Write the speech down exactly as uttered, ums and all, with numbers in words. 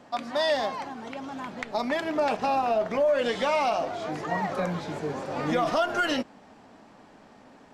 Man, I'm in my heart. Glory to God. She's one ten, she says. You're one hundred.